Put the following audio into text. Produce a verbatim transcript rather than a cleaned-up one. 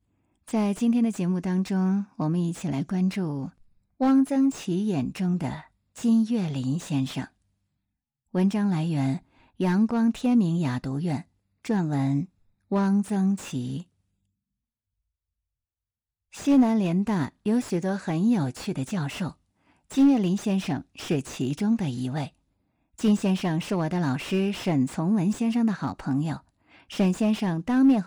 在今天的节目当中，我们一起来关注汪曾祺眼中的金岳霖先生。文章来源阳光天明雅读院，撰文汪曾祺。西南联大有许多很有趣的教授，金岳霖先生是其中的一位。金先生是我的老师沈从文先生的好朋友，沈先生当面